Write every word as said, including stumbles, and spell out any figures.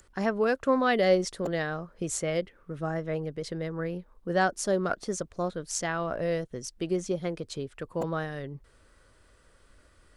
"I have worked all my days till now," he said, reviving a bitter memory, "without so much as a plot of sour earth as big as your handkerchief to call my own."